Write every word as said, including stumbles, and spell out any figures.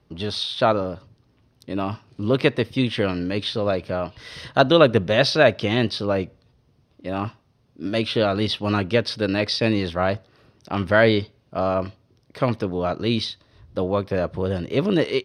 just try to, you know, look at the future and make sure like uh, I do like the best that I can to like, you know, make sure at least when I get to the next ten years, right, I'm very um, comfortable at least the work that I put in. Even the,